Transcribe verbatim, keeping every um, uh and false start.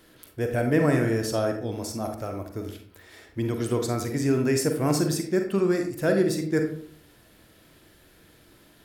ve pembe mayoya sahip olmasını aktarmaktadır. bin dokuz yüz doksan sekiz yılında ise Fransa bisiklet turu ve İtalya bisiklet